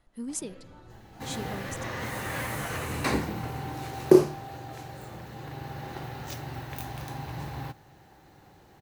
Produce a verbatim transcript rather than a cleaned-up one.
Who is it? She asked.